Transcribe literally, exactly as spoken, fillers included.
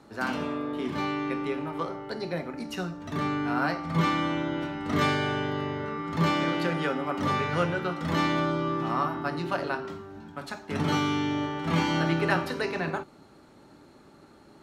thời gian thì cái tiếng nó vỡ. Tất nhiên cái này còn ít chơi. Đấy. Nếu chơi nhiều nó còn ổn định hơn nữa cơ. Đó, và như vậy là nó chắc tiếng hơn. Tại vì cái đàn trước đây cái này nó